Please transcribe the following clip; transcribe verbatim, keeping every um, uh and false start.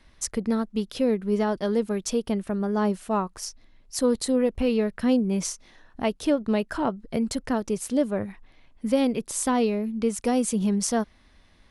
could not be cured without a liver taken from a live fox. So to repay your kindness, I killed my cub and took out its liver. Then its sire, disguising himself